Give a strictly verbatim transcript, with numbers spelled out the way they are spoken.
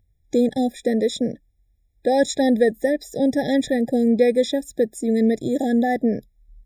den Aufständischen. Deutschland wird selbst unter Einschränkungen der Geschäftsbeziehungen mit Iran leiden.